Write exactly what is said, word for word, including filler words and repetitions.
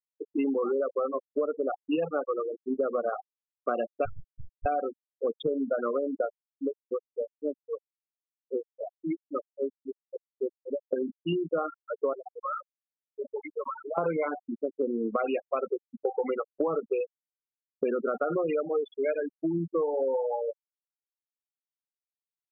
sin volver a ponernos fuerte las piernas con lo que necesita para, para estar ochenta, noventa metros de acceso. Así nos es distinta a todas las demás, un poquito más larga, quizás en varias partes un poco menos fuerte, pero tratando, digamos, de llegar al punto